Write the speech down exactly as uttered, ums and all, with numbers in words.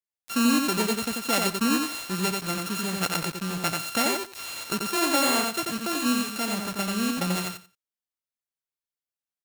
Fini de l'électricité avec nous, vous êtes dans le plaisir avec nous à Pastel. Et si on va à la fête musicale en compagnie,